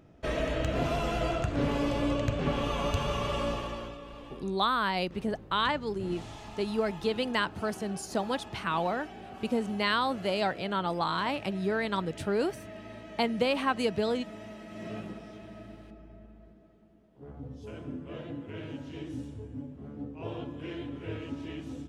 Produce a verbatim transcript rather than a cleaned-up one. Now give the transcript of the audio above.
Lie, because I believe that you are giving that person so much power because now they are in on a lie and you're in on the truth, and they have the ability.